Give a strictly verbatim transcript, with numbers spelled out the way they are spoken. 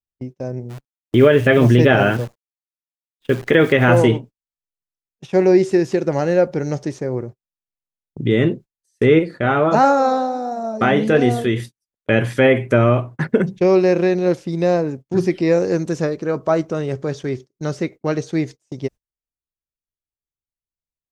tan... Igual está complicada. No sé Yo creo que es yo, así. Yo lo hice de cierta manera, pero no estoy seguro. Bien. C, Java, ah, Python y Swift. Perfecto. Yo le erré en el final. Puse que antes había creado Python y después Swift. No sé cuál es Swift siquiera.